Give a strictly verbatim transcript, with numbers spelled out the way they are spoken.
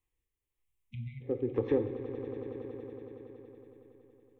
esta situación.